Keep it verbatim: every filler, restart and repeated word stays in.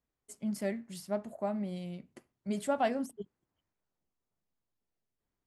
une seule, je sais pas pourquoi, mais, mais tu vois, par exemple, c'est-